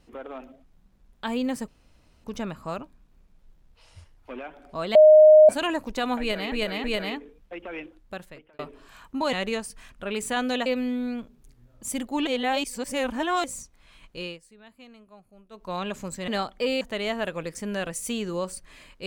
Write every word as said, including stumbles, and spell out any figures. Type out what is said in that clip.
Perdón. Ahí no se escucha mejor. Hola. Hola. Nosotros lo escuchamos bien, ¿eh? Bien, ¿eh? Bien, ¿eh? Ahí está bien. Perfecto. Está bien. Bueno, varios realizando la... Eh, circula el I S O C R eh, su imagen en conjunto con los funcionarios. No, eh, tareas de recolección de residuos. Eh,